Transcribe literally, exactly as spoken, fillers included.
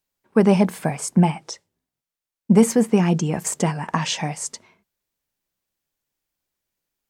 where they had first met. This was the idea of Stella Ashurst.